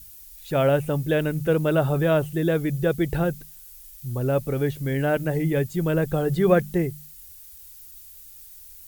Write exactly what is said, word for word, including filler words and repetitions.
शाळा संपल्यानंतर मला हव्या असलेल्या विद्यापीठात मला प्रवेश मिळणार नाही याची मला काळजी वाटते.